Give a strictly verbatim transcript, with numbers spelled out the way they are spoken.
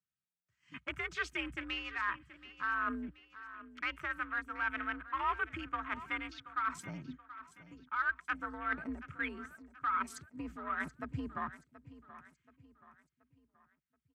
It's interesting to me that um, it says in verse eleven, when all the people had finished crossing, the ark of the Lord and the priests crossed before the people.